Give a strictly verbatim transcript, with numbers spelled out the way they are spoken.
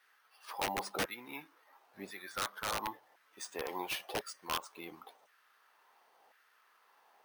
Frau Muscardini, wie Sie gesagt haben, ist der englische Text maßgebend.